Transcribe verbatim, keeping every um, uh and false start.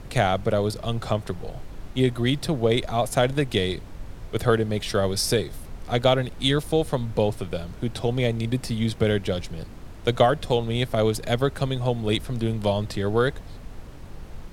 cab, but I was uncomfortable. He agreed to wait outside of the gate with her to make sure I was safe. I got an earful from both of them, who told me I needed to use better judgment. The guard told me if I was ever coming home late from doing volunteer work,